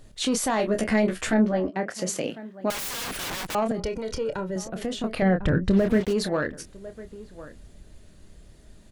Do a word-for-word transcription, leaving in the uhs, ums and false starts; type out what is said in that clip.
She sighed with a kind of trembling ecstasy, while all the dignity of his official character delivered these words.